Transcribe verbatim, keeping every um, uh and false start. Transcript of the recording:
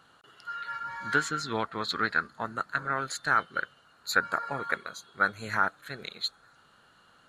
"This is what was written on the emerald tablet," said the organist when he had finished.